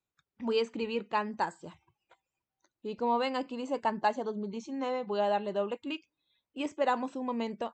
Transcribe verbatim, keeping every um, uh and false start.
voy a escribir Camtasia. Y como ven, aquí dice Camtasia dos mil diecinueve, voy a darle doble clic y esperamos un momento